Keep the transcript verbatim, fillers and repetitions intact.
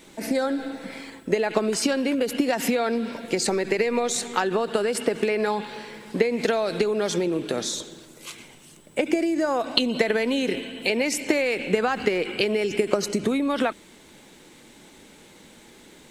De la comisión de investigación que someteremos al voto de este Pleno dentro de unos minutos. He querido intervenir en este debate en el que constituimos la